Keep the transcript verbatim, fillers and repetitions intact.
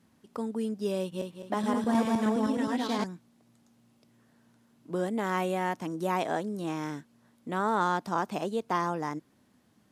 con Quyên về, bà hôm qua nói với nó rằng bữa nay thằng Giai ở nhà, nó thỏ thẻ với tao là